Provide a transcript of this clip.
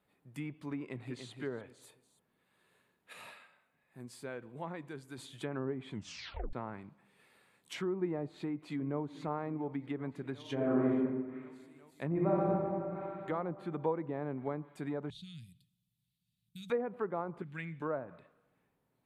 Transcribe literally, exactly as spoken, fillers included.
deeply in his spirit and said, "Why does this generation sign? Truly I say to you, no sign will be given to this generation." And he left, got into the boat again, and went to the other side. They had forgotten to bring bread.